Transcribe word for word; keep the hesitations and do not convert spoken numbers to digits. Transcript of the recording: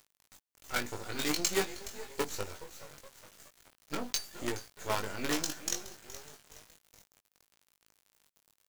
Einfach anlegen hier. Upsala. Ne? Hier gerade anlegen.